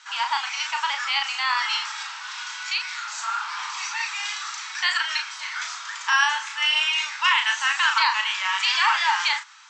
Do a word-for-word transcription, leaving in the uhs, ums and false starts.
Ya, no tienes que aparecer ni nada, ni... ¿Sí? Hace... Bueno, saca la mascarilla. Sí, ya, ya, ya.